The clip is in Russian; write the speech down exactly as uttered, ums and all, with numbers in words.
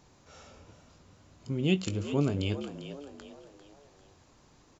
у меня телефона нету